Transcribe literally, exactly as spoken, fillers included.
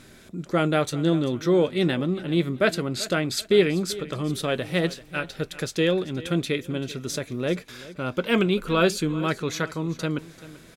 ground out a nil nil draw in Emmen, and even better when Stijn Spearings put the home side ahead at Het Kasteel in the twenty-eighth minute of the second leg. Uh, but Emmen equalised through Michael Chacon ten minutes.